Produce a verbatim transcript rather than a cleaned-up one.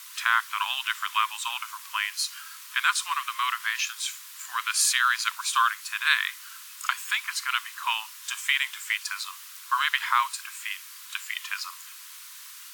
attacked on all different levels, all different planes. And that's one of the motivations for this series that we're starting today. I think it's going to be called Defeating Defeatism, or maybe How to Defeat Defeatism.